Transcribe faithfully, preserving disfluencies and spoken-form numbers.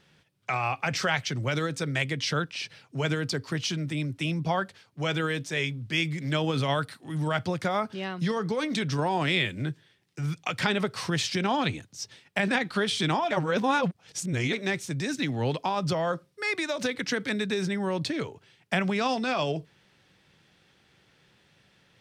uh, attraction, whether it's a mega church, whether it's a Christian themed theme park, whether it's a big Noah's Ark replica, yeah. you're going to draw in a kind of a Christian audience. And that Christian audience, next to Disney World, odds are maybe they'll take a trip into Disney World too. And we all know